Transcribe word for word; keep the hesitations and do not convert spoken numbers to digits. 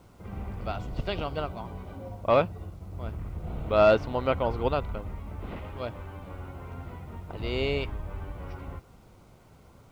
Bah, c'est certain que j'aimerais bien l'avoir. Ah ouais? Ouais. Bah, c'est moins bien qu'en lance-grenade quand même. Ouais. Allez.